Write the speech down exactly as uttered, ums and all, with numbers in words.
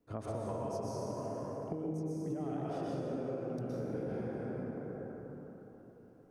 Kraftfahrbasis. Und ja, ich